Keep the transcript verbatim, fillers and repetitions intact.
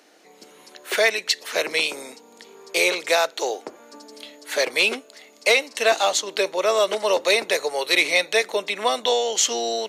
Félix Fermín, el Gato. Fermín entra a su temporada número veinte como dirigente, continuando su